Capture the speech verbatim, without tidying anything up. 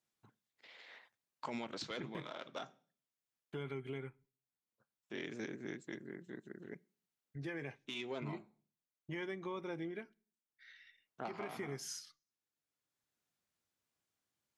¿Cómo resuelvo, la verdad? Claro, claro. Sí, sí, sí, sí, sí, sí, sí, sí. Ya mira, Y yo, bueno, yo tengo otra, ¿te mira? ¿Qué ajá, ajá. prefieres?